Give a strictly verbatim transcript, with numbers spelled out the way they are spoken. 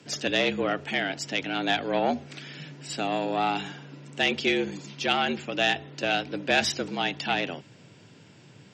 today who are parents taking on that role. So uh, thank you, John, for that, uh, the best of my title.